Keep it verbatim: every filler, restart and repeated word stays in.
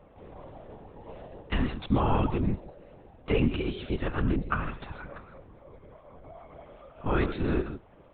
Erst morgen denke ich wieder an den Alltag. Heute